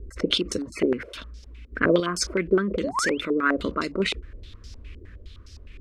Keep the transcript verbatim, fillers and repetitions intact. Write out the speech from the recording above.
to keep them safe. I will ask for Duncan's safe arrival by Bush.